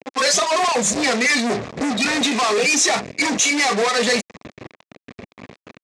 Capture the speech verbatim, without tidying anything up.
Por essa moralzinha mesmo, o grande Valência e o time agora já